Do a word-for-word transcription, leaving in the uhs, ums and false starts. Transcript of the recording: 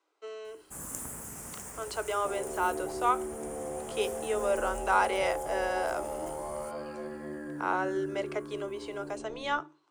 Non ci abbiamo pensato. So che io vorrò andare ehm, al mercatino vicino a casa mia